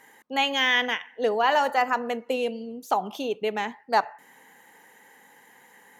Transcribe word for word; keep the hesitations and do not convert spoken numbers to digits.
ในงานอะหรือว่าเราจะทำเป็นธีมสองขีดดีไหมแบบ